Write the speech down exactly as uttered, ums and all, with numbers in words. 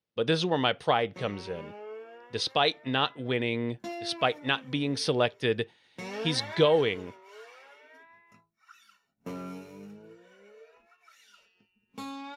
But this is where my pride comes in. Despite not winning, despite not being selected, he's going.